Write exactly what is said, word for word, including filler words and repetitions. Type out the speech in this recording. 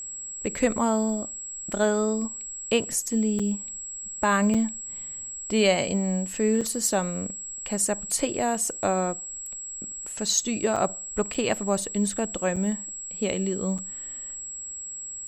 bekymrede, vrede, ængstelige, bange. Det er en følelse, som kan sabotere os og forstyrre og blokere for vores ønsker og drømme her i livet.